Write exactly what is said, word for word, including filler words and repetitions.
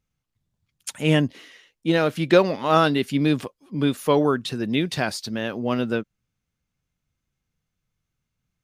And, you know, if you go on, if you move, move forward to the New Testament, one of the